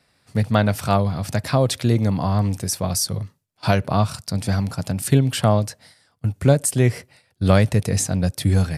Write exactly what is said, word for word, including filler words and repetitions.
mit meiner Frau auf der Couch gelegen am Abend. Es war so halb acht und wir haben gerade einen Film geschaut und plötzlich läutet es an der Türe.